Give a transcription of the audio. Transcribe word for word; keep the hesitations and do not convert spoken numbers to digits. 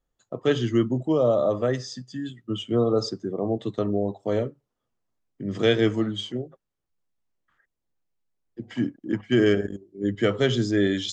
Après, j'ai joué beaucoup à, à Vice City, je me souviens, là, c'était vraiment totalement incroyable. Une vraie révolution. Et puis, et puis, euh, et puis après, je les ai,